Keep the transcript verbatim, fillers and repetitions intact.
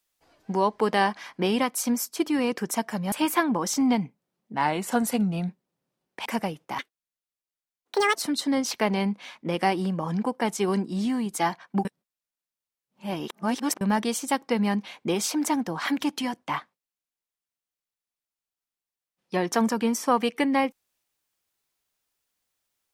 무엇보다 매일 아침 스튜디오에 도착하며 세상 멋있는 나의 선생님 백하가 있다. 그냥 춤추는 시간은 내가 이 먼 곳까지 온 이유이자 목... 헤이, 음악이 시작되면 내 심장도 함께 뛰었다. 열정적인 수업이 끝날